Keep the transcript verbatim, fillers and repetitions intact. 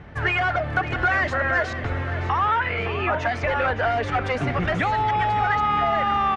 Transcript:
The other, the flash, the flash. Oh, tries to get into a uh, sharp chase, but misses.